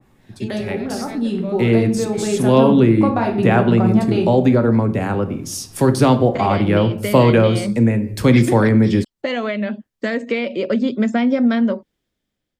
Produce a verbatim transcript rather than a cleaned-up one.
Đây cũng là góc nhìn của kênh vê o vê Giao thông. Có bài bình luận có nhắc đến all the other modalities. For example, audio, photos, and then twenty-four images. Pero bueno, ¿sabes qué? Oye, me están llamando.